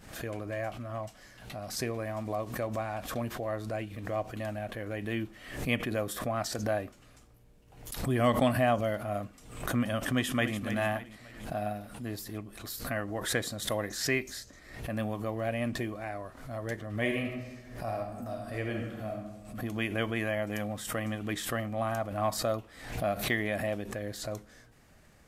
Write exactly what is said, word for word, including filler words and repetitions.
fill it out and all, uh, seal the envelope, go by twenty-four hours a day. You can drop it in out there. They do empty those twice a day. We are going to have our uh, com commission meeting tonight. Uh, this it'll, it'll, our work session will start at six, and then we'll go right into our, our regular meeting. Uh, uh, Evan, um, he'll be they'll be there. They'll stream. It'll be streamed live, and also uh, Kerry will have it there. So